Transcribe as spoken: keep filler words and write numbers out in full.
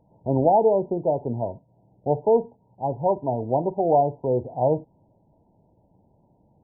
And why do I think I can help? Well, first, I've helped my wonderful wife raise our